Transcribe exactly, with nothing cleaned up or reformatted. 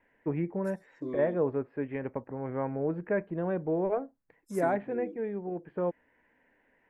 o rico, né, pega, Sim, usa o seu dinheiro para promover uma música que não é boa e sim, acha, né, que sim. o o pessoal